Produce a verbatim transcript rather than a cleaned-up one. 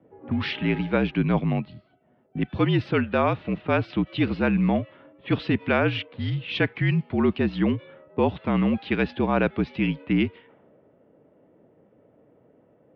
touche les rivages de Normandie. Les premiers soldats font face aux tirs allemands sur ces plages qui, chacune pour l'occasion, portent un nom qui restera à la postérité,